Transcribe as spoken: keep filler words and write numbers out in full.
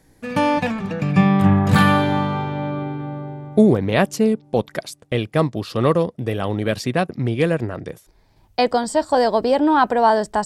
U M H Podcast, el campus sonoro de la Universidad Miguel Hernández. El Consejo de Gobierno ha aprobado esta